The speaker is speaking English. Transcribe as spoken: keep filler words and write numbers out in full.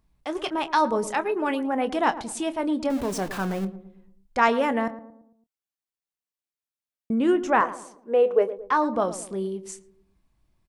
I look at my elbows every morning when I get up to see if any dimples are coming. Diana. New dress made with elbow sleeves.